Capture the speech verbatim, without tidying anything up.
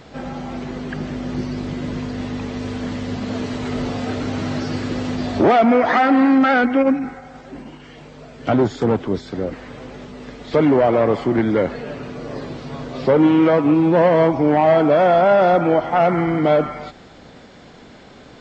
ومحمد عليه الصلاة والسلام. صلوا على رسول الله. صلى الله على محمد.